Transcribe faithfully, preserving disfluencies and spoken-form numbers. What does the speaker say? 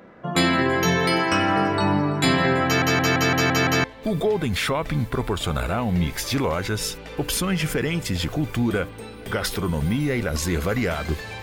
O Golden Shopping proporcionará um mix de lojas, opções diferentes de cultura, gastronomia e lazer variado,